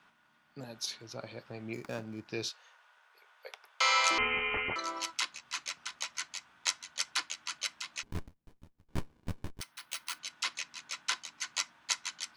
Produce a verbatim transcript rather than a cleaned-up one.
That's because I had my mute unmute this.